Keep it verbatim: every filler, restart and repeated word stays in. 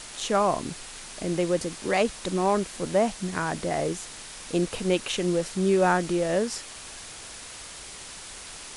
charm, and there was a great demand for that nowadays in connection with new ideas.